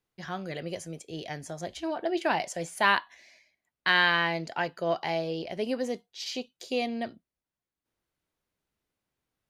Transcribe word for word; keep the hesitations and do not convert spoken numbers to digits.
hungry. Let me get something to eat. And so I was like, do you know what? Let me try it. So I sat and I got a, I think it was a chicken